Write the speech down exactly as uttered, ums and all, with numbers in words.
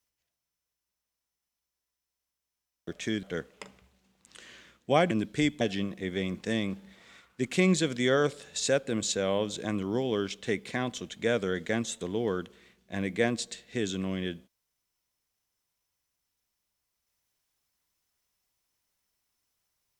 To why do the people imagine a vain thing? The kings of the earth set themselves, and the rulers take counsel together against the Lord and against his anointed.